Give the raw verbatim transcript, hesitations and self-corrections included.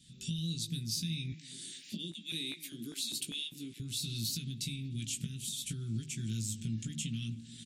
Paul has been saying all the way from verses twelve to verses seventeen, which Pastor Richard has been preaching on